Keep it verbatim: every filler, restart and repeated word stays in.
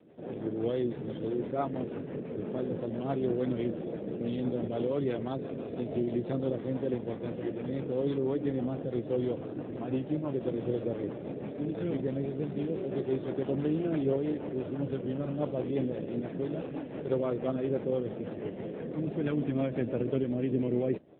Uruguay nos dedicamos, espaldas al mar, y bueno, ir poniendo en valor y además sensibilizando a la gente a la importancia que tiene esto. Hoy Uruguay tiene más territorio marítimo que territorio terrestre. Así que en ese sentido porque se hizo este convenio y hoy hicimos el primer mapa aquí en la, en la escuela, pero van a ir a todos los sitios. ¿Cómo fue la última vez que el territorio marítimo uruguay